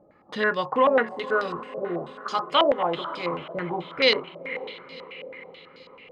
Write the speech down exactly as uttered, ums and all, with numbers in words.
대박. 그러면 지금 뭐 가짜로만 이렇게 그냥 높게